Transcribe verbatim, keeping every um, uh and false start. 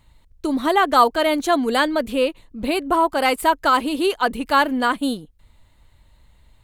तुम्हाला गावकऱ्यांच्या मुलांमध्ये भेदभाव करायचा काहीही अधिकार नाही.